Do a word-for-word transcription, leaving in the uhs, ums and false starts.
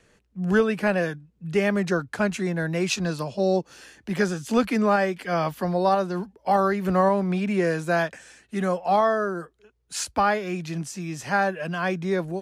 really kind of damage our country and our nation as a whole, because it's looking like uh, from a lot of the, our, even our own media, is that, you know, our spy agencies had an idea of what